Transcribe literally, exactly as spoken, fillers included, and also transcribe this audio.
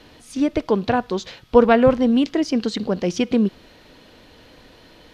siete contratos por valor de mil trescientos cincuenta y siete millones